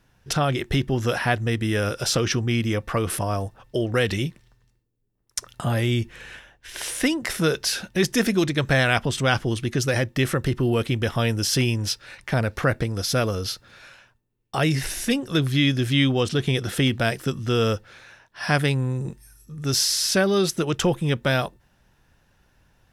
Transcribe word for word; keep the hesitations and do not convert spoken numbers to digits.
target people that had maybe a, a social media profile already. I think that it's difficult to compare apples to apples because they had different people working behind the scenes kind of prepping the sellers. I think the view the view was looking at the feedback that the having the sellers that were talking about